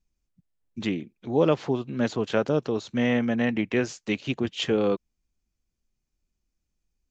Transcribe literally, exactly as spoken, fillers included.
जी, वो वाला फोन मैं सोच रहा था, तो उसमें मैंने डिटेल्स देखी कुछ।